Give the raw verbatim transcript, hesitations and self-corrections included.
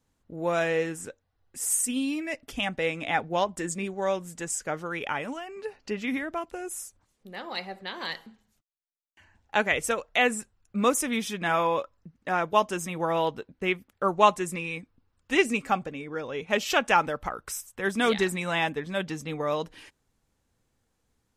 was seen camping at Walt Disney World's Discovery Island. Did you hear about this? No, I have not. Okay, so as most of you should know, uh, Walt Disney World, they've, or Walt Disney, Disney Company really, has shut down their parks. There's no yeah. Disneyland, there's no Disney World.